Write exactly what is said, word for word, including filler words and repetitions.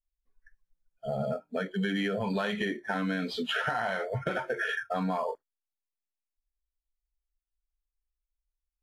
Uh, like the video, like it, comment, subscribe. I'm out.